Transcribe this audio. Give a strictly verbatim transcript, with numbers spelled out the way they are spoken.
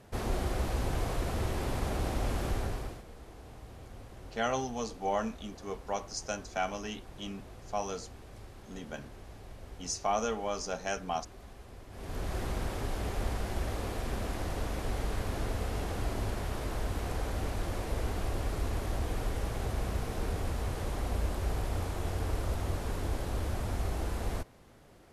Carroll was born into a Protestant family in Fallujah, Lebanon. His father was a headmaster.